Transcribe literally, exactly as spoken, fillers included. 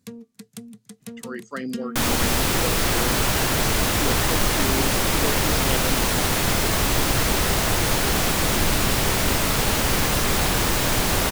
framework.